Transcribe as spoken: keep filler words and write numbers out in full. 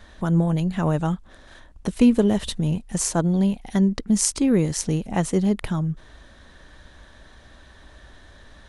One morning, however, the fever left me as suddenly and mysteriously as it had come.